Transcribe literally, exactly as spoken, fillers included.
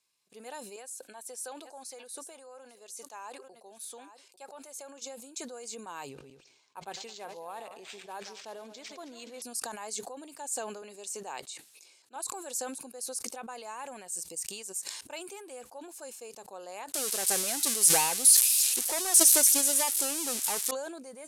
primeira vez na sessão do Conselho Superior Universitário, o CONSUM, que aconteceu no dia vinte e dois de maio. A partir de agora, esses dados estarão disponíveis nos canais de comunicação da universidade. Nós conversamos com pessoas que trabalharam nessas pesquisas para entender como foi feita a coleta e o tratamento dos dados e como essas pesquisas atendem ao plano de